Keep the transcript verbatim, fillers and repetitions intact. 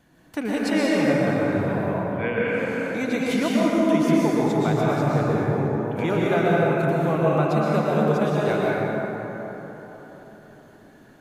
해체해야 된다는 거예요. 이게 이제 기업 부분도 있을 거고 지금 말씀하신 대로 기업이라는 기득권만 챙기다 보면 또 사실 약간